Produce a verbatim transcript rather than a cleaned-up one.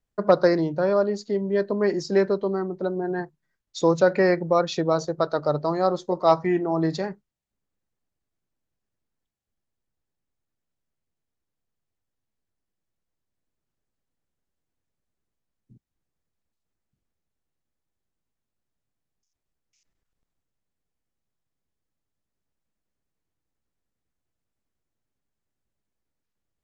तो पता ही नहीं था ये वाली स्कीम भी है, तो मैं इसलिए तो तुम्हें मतलब मैंने सोचा कि एक बार शिवा से पता करता हूँ यार, उसको काफी नॉलेज है।